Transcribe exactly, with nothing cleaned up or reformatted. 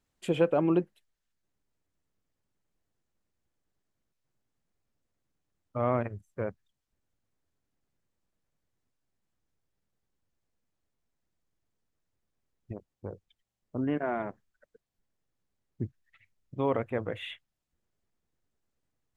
شاشات اموليد. اه يا ساتر. يا ساتر. خلينا. دورك يا باشا.